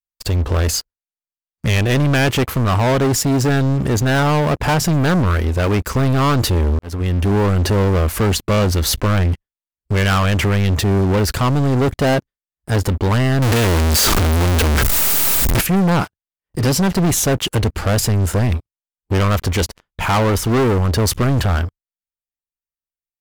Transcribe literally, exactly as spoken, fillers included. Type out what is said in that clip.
place. And any magic from the holiday season is now a passing memory that we cling on to as we endure until the first buzz of spring. We're now entering into what is commonly looked at as the bland days of winter. But fear not, it doesn't have to be such a depressing thing. We don't have to just power through until springtime.